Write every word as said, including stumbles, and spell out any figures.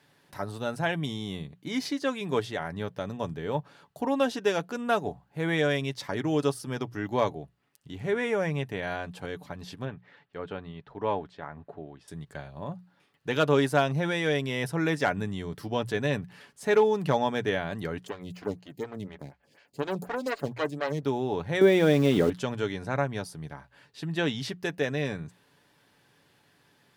단순한 삶이 일시적인 것이 아니었다는 건데요. 코로나 시대가 끝나고 해외여행이 자유로워졌음에도 불구하고 이 해외여행에 대한 저의 관심은 여전히 돌아오지 않고 있으니까요. 내가 더 이상 해외여행에 설레지 않는 이유 두 번째는 새로운 경험에 대한 열정이 줄었기 때문입니다. 저는 코로나 전까지만 해도 해외여행에 열정적인 사람이었습니다. 심지어 이십 대 때는